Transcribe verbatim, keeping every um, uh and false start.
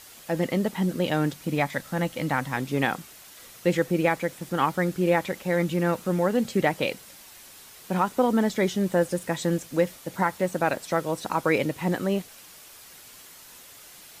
as an independently owned pediatric clinic in downtown Juneau. Glacier Pediatrics has been offering pediatric care in Juneau for more than two decades. But hospital administration says discussions with the practice about its struggles to operate independently